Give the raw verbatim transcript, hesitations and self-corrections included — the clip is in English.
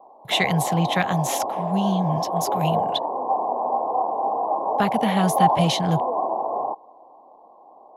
in Salitra and screamed and screamed. Back at the house, that patient looked